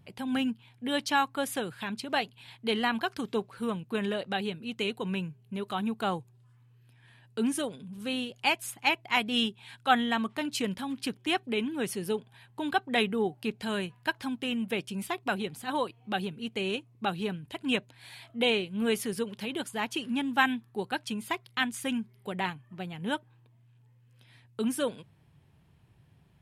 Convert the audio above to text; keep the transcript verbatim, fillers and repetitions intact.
thông minh đưa cho cơ sở khám chữa bệnh để làm các thủ tục hưởng quyền lợi bảo hiểm y tế của mình nếu có nhu cầu. Ứng dụng vê ét ét i đê còn là một kênh truyền thông trực tiếp đến người sử dụng, cung cấp đầy đủ kịp thời các thông tin về chính sách bảo hiểm xã hội, bảo hiểm y tế, bảo hiểm thất nghiệp, để người sử dụng thấy được giá trị nhân văn của các chính sách an sinh của Đảng và Nhà nước. Ứng dụng